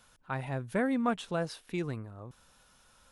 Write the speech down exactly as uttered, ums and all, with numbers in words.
I have very much less feeling of